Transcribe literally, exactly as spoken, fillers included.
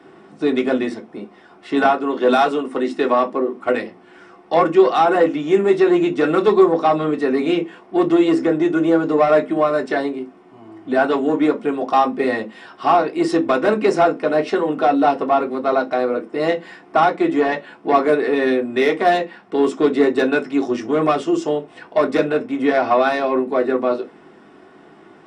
से निकल नहीं सकती। शिदादुन गिलाजुन फरिश्ते वहां पर खड़े हैं। और जो आला इल्लियीन में चलेगी, जन्नतों के मुकाम में चलेगी, वो दो इस गंदी दुनिया में दोबारा क्यों आना चाहेंगे? लिहाजा वो भी अपने मुकाम पे हैं। हाँ, इस बदन के साथ कनेक्शन उनका अल्लाह तबारक व तआला कायम रखते हैं, ताकि जो है वो अगर नेक है तो उसको जो है जन्नत की खुशबुएं महसूस हों और जन्नत की जो है हवाएं और उनको अजर